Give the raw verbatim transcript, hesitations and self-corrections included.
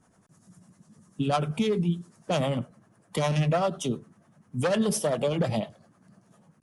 ਲੜਕੇ ਦੀ ਭੈਣ ਕੈਨੇਡਾ ਚ ਵੈਲ ਸੈਟਲਡ ਹੈ